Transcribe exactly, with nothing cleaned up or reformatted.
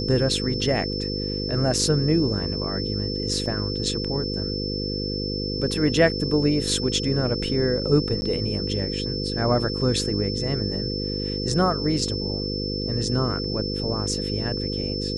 bid us reject, unless some new line of argument is found to support them. But to reject the beliefs which do not appear open to any objections, however closely we examine them, is not reasonable, and is not what philosophy advocates.